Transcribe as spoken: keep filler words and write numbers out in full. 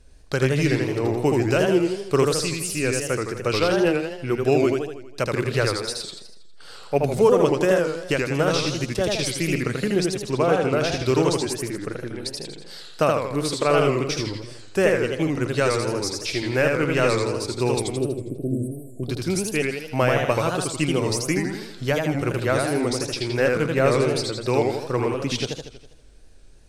Перевірені наукові дані про всі ці аспекти бажання, любові та прив'язаності. Обговоримо те, як наші дитячі стилі прихильності впливають на наші дорослі стилі прихильності. Так, ви все правильно почули. Те, як ми прив'язувалися чи не прив'язувалися до розмов у дитинстві, має багато спільного з тим, як ми прив'язуємося чи не прив'язуємося до романтичних